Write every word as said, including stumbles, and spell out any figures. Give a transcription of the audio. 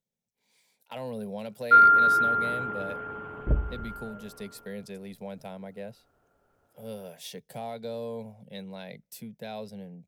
I don't really want to play in a snow game, but it'd be cool just to experience it at least one time, I guess. Uh, Chicago in like two thousand